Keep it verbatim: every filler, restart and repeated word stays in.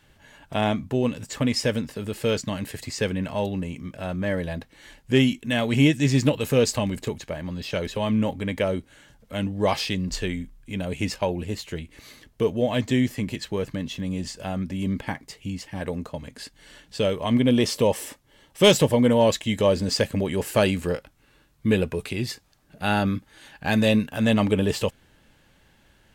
Um, born the twenty-seventh of the first, nineteen fifty-seven, in Olney, uh, Maryland. The now we this is not the first time we've talked about him on the show, so I'm not going to go and rush into you know his whole history. But what I do think it's worth mentioning is um, the impact he's had on comics. So I'm going to list off. First off, I'm going to ask you guys in a second what your favourite Miller book is, um, and then and then I'm going to list off.